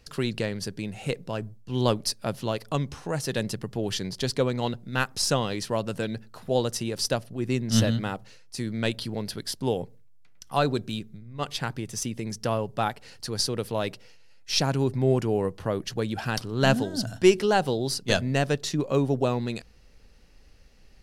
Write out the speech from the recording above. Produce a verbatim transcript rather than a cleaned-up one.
Creed games have been hit by bloat of like unprecedented proportions, just going on map size rather than quality of stuff within mm-hmm. said map to make you want to explore. I would be much happier to see things dialed back to a sort of like Shadow of Mordor approach where you had levels, ah. big levels, but yep. never too overwhelming.